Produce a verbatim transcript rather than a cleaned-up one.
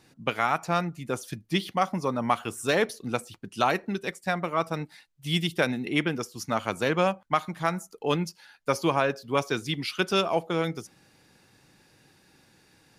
Beratern, die das für dich machen, sondern mach es selbst und lass dich begleiten mit externen Beratern, die dich dann enablen, dass du es nachher selber machen kannst und dass du halt, du hast ja sieben Schritte aufgehört, das